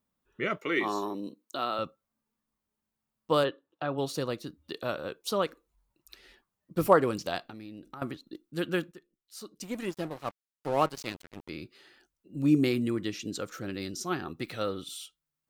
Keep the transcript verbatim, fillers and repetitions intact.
Yeah, please. Um, uh, but I will say, like, uh, so, like, before I go into that, I mean, obviously, there, there, so to give you an example of how broad this answer can be, we made new editions of Trinity and Scion because